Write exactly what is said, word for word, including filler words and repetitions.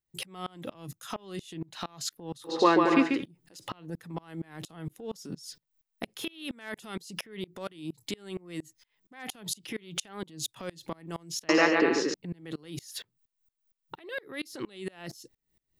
command of Coalition Task Force one fifty as part of the Combined Maritime Forces, a key maritime security body dealing with maritime security challenges posed by non-state actors in the Middle East. I note recently that